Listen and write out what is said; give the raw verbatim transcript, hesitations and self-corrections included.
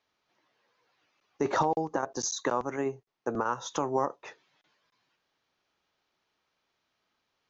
They called that discovery the masterwork.